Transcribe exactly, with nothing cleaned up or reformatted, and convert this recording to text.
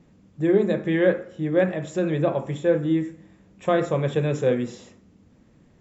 during that period he went absent without official leave thrice for National Service